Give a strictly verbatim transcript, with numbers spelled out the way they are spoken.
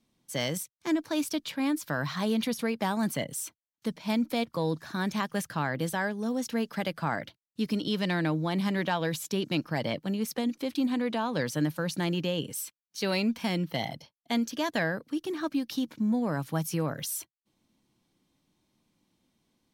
and a place to transfer high-interest rate balances. The PenFed Gold contactless card is our lowest-rate credit card. You can even earn a one hundred dollars statement credit when you spend fifteen hundred dollars in the first ninety days. Join PenFed, and together we can help you keep more of what's yours.